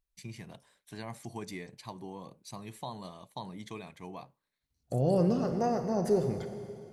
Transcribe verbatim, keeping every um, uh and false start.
清闲的，再加上复活节，差不多相当于放了放了一周两周吧。哦，那那那这个很